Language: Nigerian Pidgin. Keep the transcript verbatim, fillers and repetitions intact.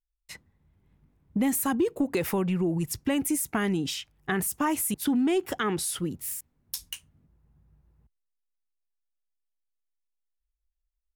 Dem sabi cook efo with plenty Spanish and spicy to make am sweet.